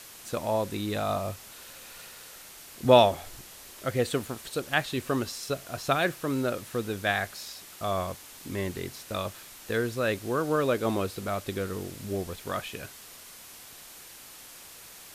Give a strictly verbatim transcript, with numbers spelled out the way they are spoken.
to all the, uh, well, okay, so, for, so actually from a, aside from the, for the vax uh, mandate stuff, there's like, we're, we're like almost about to go to war with Russia.